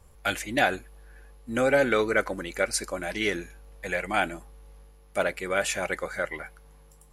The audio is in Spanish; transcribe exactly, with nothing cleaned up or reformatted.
Al final, Nora logra comunicarse con Ariel, el hermano, para que vaya a recogerla.